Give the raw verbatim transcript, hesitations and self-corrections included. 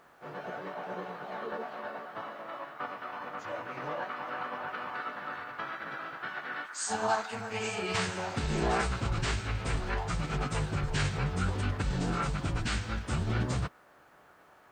So I can be